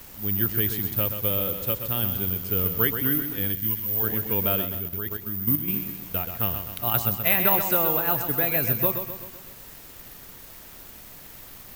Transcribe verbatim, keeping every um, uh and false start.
when you're facing tough uh, tough times. And it's a breakthrough, and if you want more info about it, you can go to breakthrough movie dot com. Awesome. And also, Alistair Begg has a book